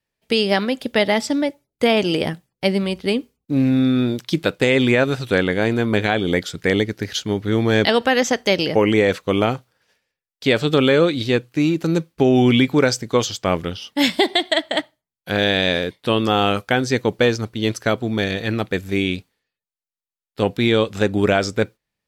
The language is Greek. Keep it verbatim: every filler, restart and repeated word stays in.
Πήγαμε και περάσαμε τέλεια. Ε, Δημήτρη. Mm, κοίτα, τέλεια δεν θα το έλεγα. Είναι μεγάλη λέξη το τέλεια και τη χρησιμοποιούμε. Εγώ πέρασα τέλεια. Πολύ εύκολα. Και αυτό το λέω γιατί ήταν πολύ κουραστικός ο Σταύρος. ε, το να κάνεις διακοπές, να πηγαίνεις κάπου με ένα παιδί το οποίο δεν κουράζεται